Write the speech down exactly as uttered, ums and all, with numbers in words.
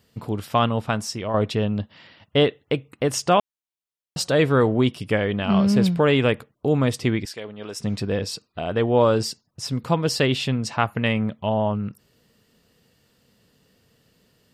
called Final Fantasy Origin. It it, it started just over a week ago now, mm. so it's probably like almost two weeks ago when you're listening to this. Uh, there was some conversations happening on